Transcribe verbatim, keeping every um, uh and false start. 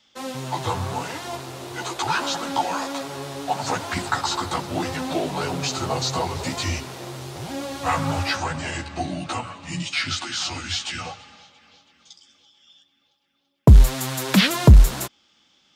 Куда домой? Этот ужасный город. Он вопит, как скотобойня, полная умственно отсталых детей. А ночь воняет блудом и нечистой совестью.